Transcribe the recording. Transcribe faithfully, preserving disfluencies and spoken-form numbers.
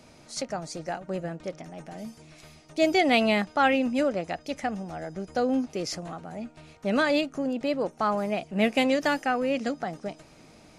စစ်ကောင်စီကဝေဖန်ပြစ်တင်လိုက်ပါတယ်။ပြင်သစ်နိုင်ငံပါရီမြို့လေကပြစ်ခတ်မှုမှာတော့လူသုံးဦးသေဆုံးသွားပါတယ်။မြန်မာအရေးကူညီပေးဖို့ပါဝင်တဲ့အမေရိကန်မျိုးသားကာကွယ်ရေးလုပ်ပိုင်ခွင့်